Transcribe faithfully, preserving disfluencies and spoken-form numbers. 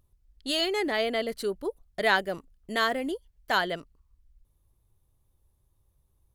ఏణనయనలచూపు రాగం నారణి తాళం